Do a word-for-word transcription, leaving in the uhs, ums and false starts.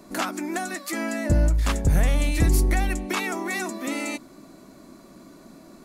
Cop another drip. I ain't just gotta be a real bitch.